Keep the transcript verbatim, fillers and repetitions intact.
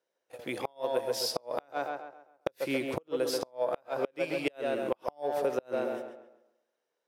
في هذه الساعة في كل ساعة وليا وحافظا